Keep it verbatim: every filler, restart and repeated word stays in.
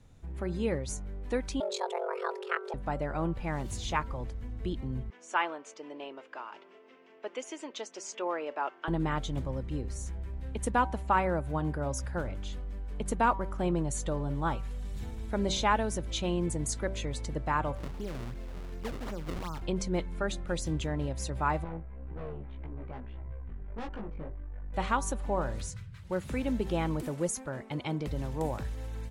For years, thirteen children were held captive by their own parents, shackled, beaten, silenced in the name of God. But this isn't just a story about unimaginable abuse. It's about the fire of one girl's courage. It's about reclaiming a stolen life. From the shadows of chains and scriptures to the battle for healing, this is a raw, intimate, first-person journey of survival, rage, and redemption. Welcome to The House of Horrors, where freedom began with a whisper and ended in a roar.